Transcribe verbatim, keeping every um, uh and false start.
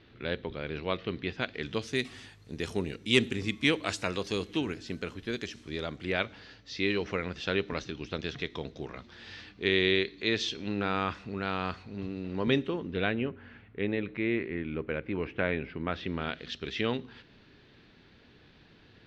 La época de riesgo alto empieza el doce de junio y, en principio, hasta el doce de octubre, sin perjuicio de que se pudiera ampliar si ello fuera necesario por las circunstancias que concurran. Eh, es una, una, un momento del año en el que el operativo está en su máxima expresión.